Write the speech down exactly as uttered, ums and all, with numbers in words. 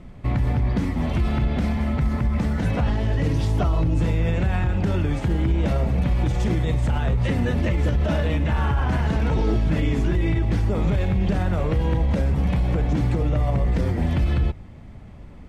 Spanish songs in Andalusia was tuned inside in the days of thirty-nine. Oh, please leave, the ventana open, Federico Love.